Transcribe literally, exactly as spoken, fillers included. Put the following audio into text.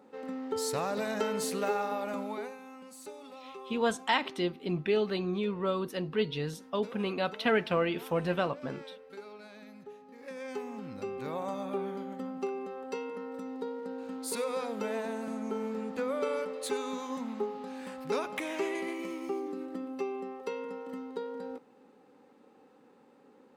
Silence loud and wind so long. He was active in building new roads and bridges, opening up territory for development. In the dark, surrender to the game.